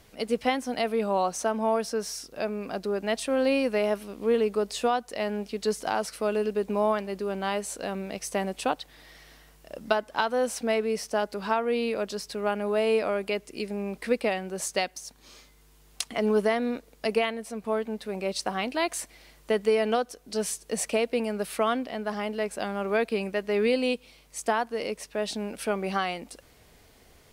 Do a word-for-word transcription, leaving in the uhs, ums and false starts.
It depends on every horse. Some horses um, do it naturally, they have a really good trot and you just ask for a little bit more and they do a nice um, extended trot. But others maybe start to hurry or just to run away or get even quicker in the steps. And with them, again, it's important to engage the hind legs, that they are not just escaping in the front and the hind legs are not working, that they really start the expression from behind.